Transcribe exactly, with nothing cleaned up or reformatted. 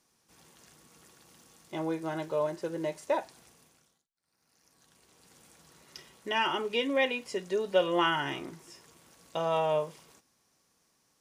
And we're going to go into the next step. Now I'm getting ready to do the lines of